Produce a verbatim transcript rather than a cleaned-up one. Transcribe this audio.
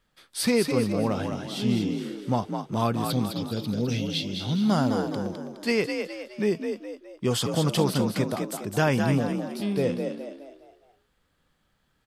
生徒にもおらへんし、まあ周りでそんな書くやつもおれへんし、なんなんやろうと思って、でよっしゃこの挑戦受けたっつってだいに問っつって、